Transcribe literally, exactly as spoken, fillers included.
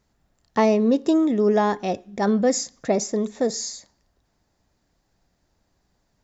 I am meeting Lulah at Gambas Crescent first